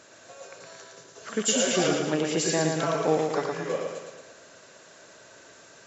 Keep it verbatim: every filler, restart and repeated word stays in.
включи фильм малефисента окко.